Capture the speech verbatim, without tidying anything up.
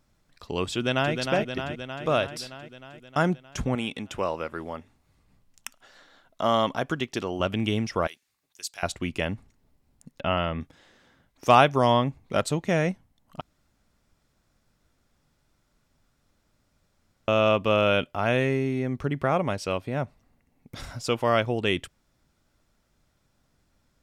Closer than I expected, but I'm twenty and twelve, everyone. Um, I predicted eleven games right this past weekend. Um, five wrong. That's okay. Uh, but I am pretty proud of myself, yeah. So far I hold a